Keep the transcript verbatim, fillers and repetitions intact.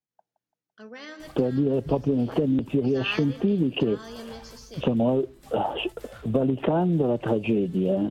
per dire proprio in termini più riassuntivi che, diciamo, valicando la tragedia,